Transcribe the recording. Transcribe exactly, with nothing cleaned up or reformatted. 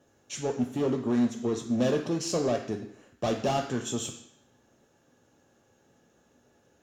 in Field of Greens was medically selected by doctors to